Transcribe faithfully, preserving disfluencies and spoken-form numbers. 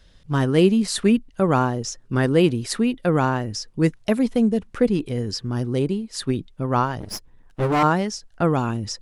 My lady sweet, arise, my lady sweet, arise, with everything that pretty is, my lady sweet, arise. Arise, arise,